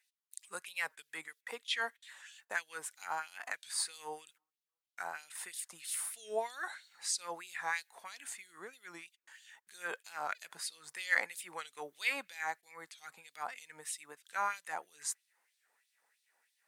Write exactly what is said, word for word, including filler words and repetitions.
Looking at the bigger picture, that was uh, episode uh, fifty-four. So we had quite a few really, really good uh, episodes there. And if you want to go way back when we're talking about intimacy with God, that was